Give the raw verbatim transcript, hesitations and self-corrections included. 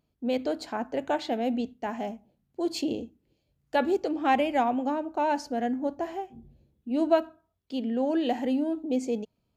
में तो छात्र का समय बीतता है। पूछिए, कभी तुम्हारे रामगाम का स्मरण होता है? युवक की लोल लहरियों में से